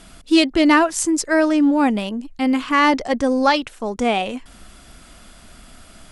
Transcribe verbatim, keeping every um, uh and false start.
He had been out since early morning and had a delightful day.